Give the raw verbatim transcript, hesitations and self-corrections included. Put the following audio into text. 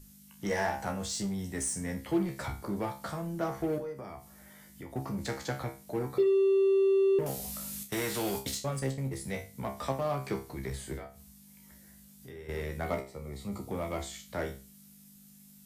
いやー楽しみですね。とにかくワカンダフォーエバー予告むちゃくちゃかっこよかったの映像一番最初にですね、まあカバー曲ですが、えー、流れてたのでその曲を流したい